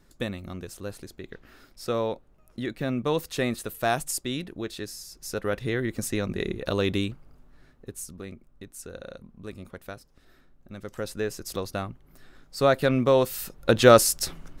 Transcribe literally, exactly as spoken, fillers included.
spinning on this Leslie speaker. So you can both change the fast speed, which is set right here. You can see on the L E D, it's blink, it's uh, blinking quite fast. And if I press this, it slows down. So I can both adjust